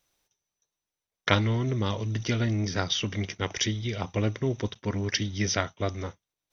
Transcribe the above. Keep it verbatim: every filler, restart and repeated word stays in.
Kanón má oddělený zásobník na přídi a palebnou podporu řídí základna.